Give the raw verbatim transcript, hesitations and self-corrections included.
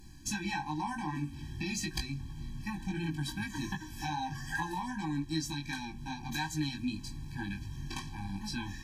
So yeah, a lardon, basically, you gotta put it in perspective. Uh, a lardon is like a, a, a batinet of meat, kind of. Uh, so.